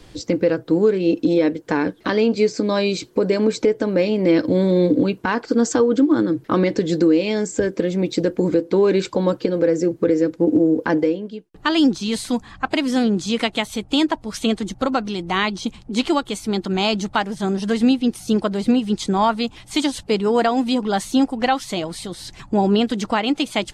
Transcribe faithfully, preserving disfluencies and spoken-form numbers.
de temperatura e, e habitat. Além disso, nós podemos ter também, né, um, um impacto na saúde humana. Aumento de doença transmitida por vetores, como aqui no Brasil, por exemplo, o, a dengue. Além disso, a previsão indica que há setenta por cento de probabilidade de que o aquecimento médio para os anos dois mil e vinte e cinco a dois mil e vinte e nove seja superior a um vírgula cinco graus Celsius, um aumento de quarenta e sete